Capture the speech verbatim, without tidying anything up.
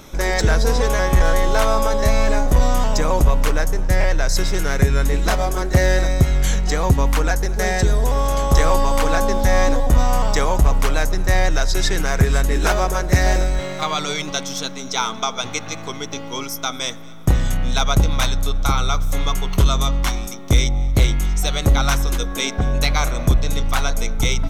Sushi na ni lava Mandela. Jehovah pula tindela. Sushi na ni lava Mandela. Jehovah pula tindela. Jehovah pula tindela. Jehovah pula tindela. Sushi na ni lava Mandela. Kavalo inda chusha tinjamba vangeti committee goals ta me. Lava timali to tala kufuma ku tlula va Billy Gate. Hey, seven colors on the plate. Ndeka remote ni phala the gate.